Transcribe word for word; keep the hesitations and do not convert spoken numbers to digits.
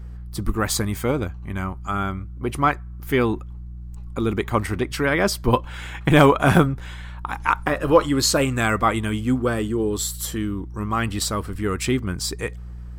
to progress any further, you know, um, which might feel a little bit contradictory, I guess, but, you know, um, I, I, what you were saying there about, you know, you wear yours to remind yourself of your achievements, it,